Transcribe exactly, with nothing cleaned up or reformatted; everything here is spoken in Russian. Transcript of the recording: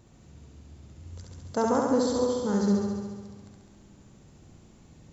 томатный соус на зиму